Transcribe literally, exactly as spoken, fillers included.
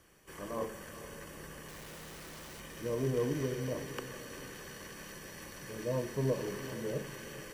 Hello. Yo, we here. We waiting up. They don't pull up. Yeah.